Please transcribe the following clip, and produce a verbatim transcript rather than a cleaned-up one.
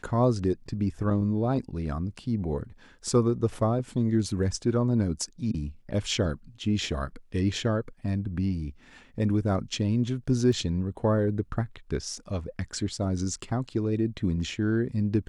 caused it to be thrown lightly on the keyboard so that the five fingers rested on the notes E, F sharp, G sharp, A sharp, and B, and without change of position required the practice of exercises calculated to ensure independence.